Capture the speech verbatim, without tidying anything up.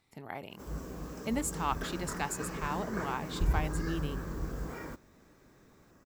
in writing. In this talk, she discusses how and why she finds meaning